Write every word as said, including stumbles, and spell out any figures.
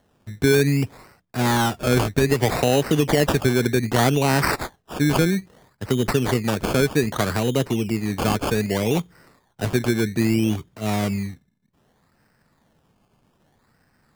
been uh, as big of a haul for the Jets if it would have been done last season. I think in terms of Mark Sosa and Connor Hellebuyck, it would be the exact same way. I think it would be um,